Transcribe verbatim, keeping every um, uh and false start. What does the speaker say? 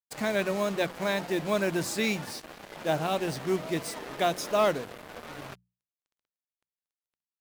kind of the one that planted one of the seeds that how this group gets got started.